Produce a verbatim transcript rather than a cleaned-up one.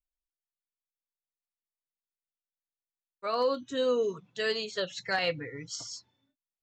Road to thirty subscribers.